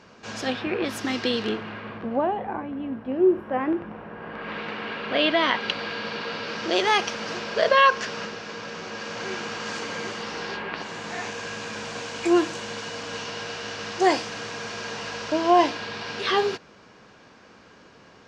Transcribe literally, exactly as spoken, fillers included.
So here is my baby. What are you doing, son? Lay back. Lay back. Lay back. Come on. Lay. Boy. Yeah.